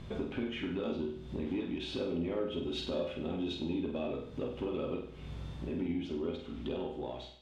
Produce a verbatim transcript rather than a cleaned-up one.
If the picture does it, they give you seven yards of the stuff, and I just need about a, a foot of it. Maybe use the rest for dental floss.